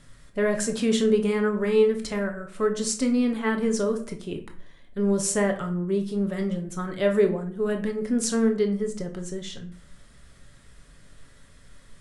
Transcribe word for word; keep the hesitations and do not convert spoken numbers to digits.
Their execution began a reign of terror, for Justinian had his oath to keep, and was set on wreaking vengeance on everyone who had been concerned in his deposition.